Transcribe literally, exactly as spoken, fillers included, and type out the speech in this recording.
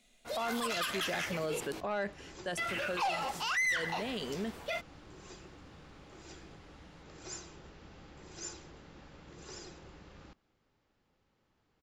fondly of who Jack and Elizabeth are, thus proposing the name